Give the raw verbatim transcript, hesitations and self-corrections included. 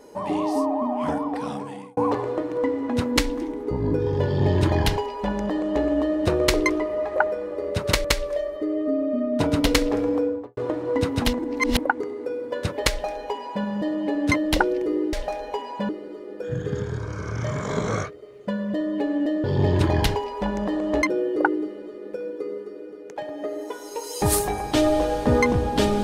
Peace are coming.